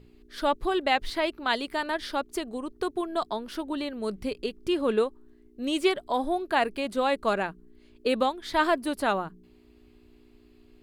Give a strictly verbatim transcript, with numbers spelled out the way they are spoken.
সফল ব্যবসায়িক মালিকানার সবচেয়ে গুরুত্বপূর্ণ অংশগুলির মধ্যে একটি হল নিজের অহংকারকে জয় করা এবং সাহায্য চাওয়া।